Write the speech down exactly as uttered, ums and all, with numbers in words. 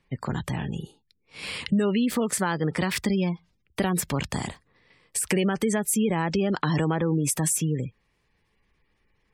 nekonatelný. Nový Volkswagen Crafter je transportér s klimatizací, rádiem a hromadou místa síly.